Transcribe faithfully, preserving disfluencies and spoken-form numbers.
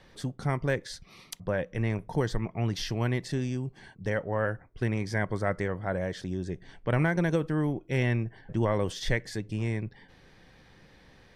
too complex. But, and then of course I'm only showing it to you. There are plenty of examples out there of how to actually use it, but I'm not going to go through and do all those checks again.